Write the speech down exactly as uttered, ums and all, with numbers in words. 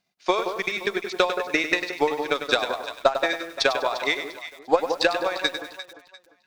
First, we need to install the latest version of Java, that is Java eight. Once Java is